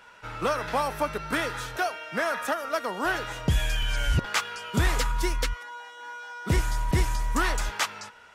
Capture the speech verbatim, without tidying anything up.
Love the ball, fuck the bitch. Go. Now turn like a wrench.